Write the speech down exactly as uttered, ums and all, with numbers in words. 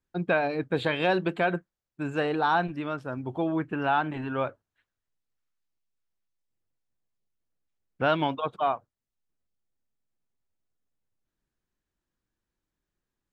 انت انت شغال بكارت زي اللي عندي مثلا، بقوة اللي عندي دلوقتي. ده الموضوع صعب.